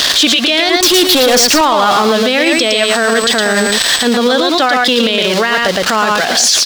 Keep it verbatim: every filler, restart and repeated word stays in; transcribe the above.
She began teaching Estralla on the very day of her return, and the little darky made rapid progress.